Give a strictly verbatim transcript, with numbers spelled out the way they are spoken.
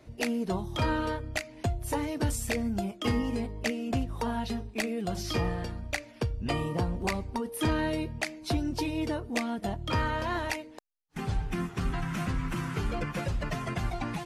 一朵花，再把思念一点一滴化成雨落下。每当我不在，请记得我的爱。